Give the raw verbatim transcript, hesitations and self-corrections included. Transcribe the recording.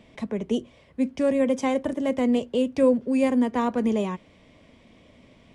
രേഖപ്പെടുത്തി. വിക്ടോറിയയുടെ ചരിത്രത്തിലെ തന്നെ ഏറ്റവും ഉയർന്ന താപനിലയാണ്.